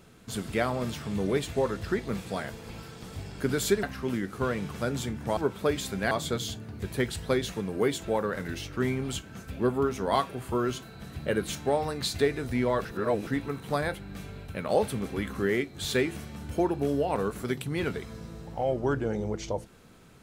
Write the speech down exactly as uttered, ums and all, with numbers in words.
of gallons from the wastewater treatment plant. Could the city naturally occurring cleansing process replace the process that takes place when the wastewater enters streams, rivers, or aquifers at its sprawling state-of-the-art treatment plant, and ultimately create safe, potable water for the community? All we're doing in Wichita